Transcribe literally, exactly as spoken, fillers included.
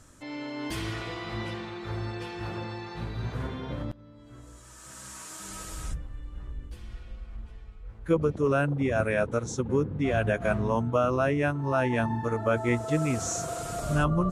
Kebetulan di area tersebut diadakan lomba layang-layang berbagai jenis. Namun